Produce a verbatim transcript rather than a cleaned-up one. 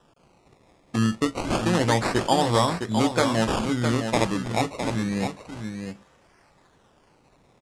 Une pétition est lancée en vain, notamment signée par de grands cordonniers.